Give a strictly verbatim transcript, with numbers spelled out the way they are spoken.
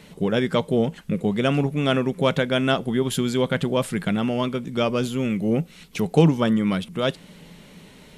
kulabikako mu kwogera mu lukuŋŋaano lukwatagana ku by'obusuubuzi wakati wa Afrika n'amawanga g'abazungu kyokka oluvannyuma